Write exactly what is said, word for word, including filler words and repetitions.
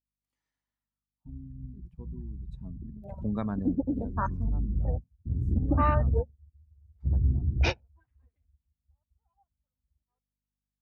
음, 저도 이게 참 공감하는 이야기 중 하나입니다. 쓰기만 하면 바닥이 나고요.